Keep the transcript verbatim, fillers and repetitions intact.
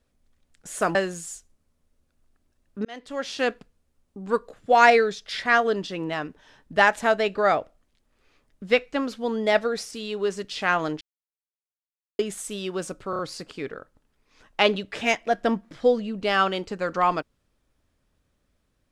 some as mentorship requires challenging them. That's how they grow. Victims will never see you as a challenger. They see you as a persecutor. And you can't let them pull you down into their drama.